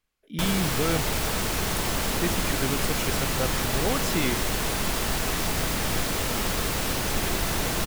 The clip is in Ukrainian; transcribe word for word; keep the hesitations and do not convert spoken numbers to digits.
І в тисяча дев'ятсот шістдесят першому році